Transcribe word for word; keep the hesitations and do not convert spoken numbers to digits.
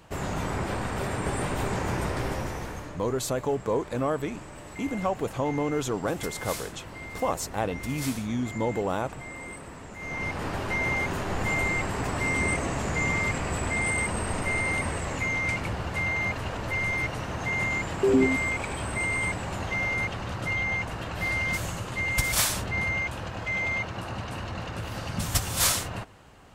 Motorcycle, boat, and R V. Even help with homeowners or renters coverage. Plus, add an easy-to-use mobile app.